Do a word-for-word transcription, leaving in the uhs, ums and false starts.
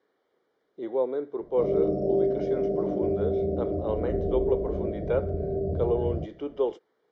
Igualment proposa ubicacions profundes amb almenys doble profunditat que la longitud dels